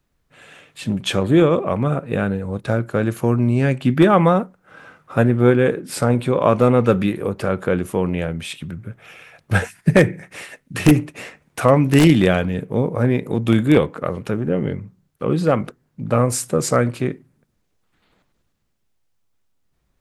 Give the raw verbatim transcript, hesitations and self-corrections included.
Şimdi çalıyor ama yani Hotel California gibi ama hani böyle sanki o Adana'da bir Hotel California'ymış gibi. De- Tam değil yani. O hani o duygu yok. Anlatabiliyor muyum? O yüzden dansta sanki